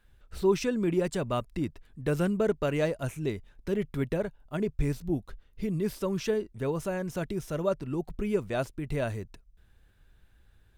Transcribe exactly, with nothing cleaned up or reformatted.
Social मीडियाच्या बाबतीत डझनभर पर्याय असले तरी ट्विटर आणि फेसबुक ही निःसंशय व्यवसायांसाठी सर्वात लोकप्रिय व्यासपीठे आहेत.